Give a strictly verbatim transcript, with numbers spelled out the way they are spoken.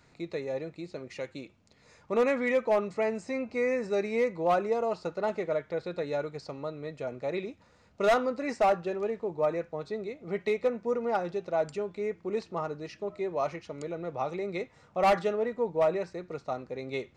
की तैयारियों की समीक्षा की। उन्होंने वीडियो कॉन्फ्रेंसिंग के जरिए ग्वालियर और सतना के कलेक्टर से तैयारियों के संबंध में जानकारी ली। प्रधानमंत्री सात जनवरी को ग्वालियर पहुंचेंगे। वे टेकनपुर में आयोजित राज्यों के पुलिस महानिदेशकों के वार्षिक सम्मेलन में भाग लेंगे और आठ जनवरी को ग्वालियर से प्रस्थान करेंगे।